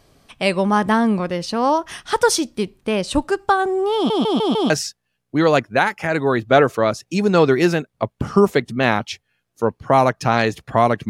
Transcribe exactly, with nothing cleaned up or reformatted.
えごま団子でしょ。ハトシって言って食パンに。We were like, that category is better for us, even though there isn't a perfect match for a productized product